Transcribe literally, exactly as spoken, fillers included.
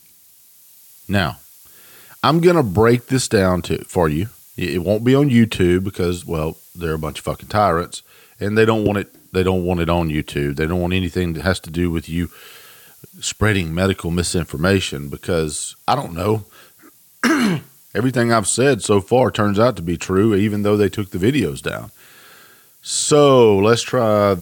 Now, I'm going to break this down to for you. It won't be on YouTube because, well, they're a bunch of fucking tyrants, and they don't want it. They don't want it on YouTube. They don't want anything that has to do with you spreading medical misinformation, because I don't know. Everything I've said so far turns out to be true, even though they took the videos down. So let's try